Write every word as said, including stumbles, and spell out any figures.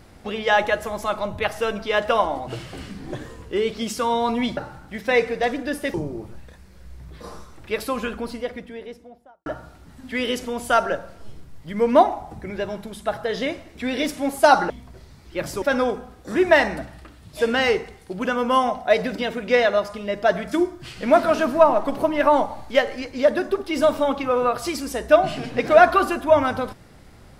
Il y a quatre cent cinquante personnes qui attendent et qui s'ennuient du fait que David de Stéphane... Pierre Sauve, je considère que tu es responsable. Tu es responsable du moment que nous avons tous partagé. Tu es responsable. Pierre Sauve, Fano lui-même se met au bout d'un moment à devenir vulgaire lorsqu'il n'est pas du tout. Et moi, quand je vois qu'au premier rang, il y a, il y a deux tout petits enfants qui doivent avoir six ou sept ans et qu'à cause de toi, on a